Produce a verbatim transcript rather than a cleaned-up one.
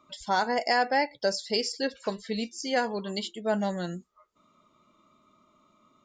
Fahrer-Airbag, das Facelift vom Felicia wurde nicht übernommen.